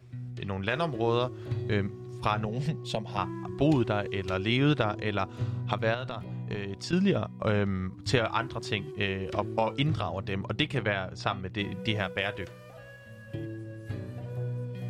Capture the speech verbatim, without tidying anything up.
nogle landområder øh, fra nogen, som har boet der, eller levet der, eller har været der øh, tidligere, øh, til andre ting, øh, og, og inddrage dem. Og det kan være sammen med det, det her bæredygtige.